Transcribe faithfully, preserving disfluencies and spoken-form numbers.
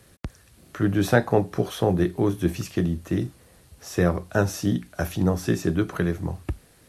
Plus de cinquante pour cent des hausses de fiscalité servent ainsi à financer ces deux prélèvements.